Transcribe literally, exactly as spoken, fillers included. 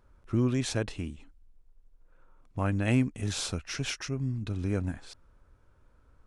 Truly, said he, my name is Sir Tristram de Lyonesse.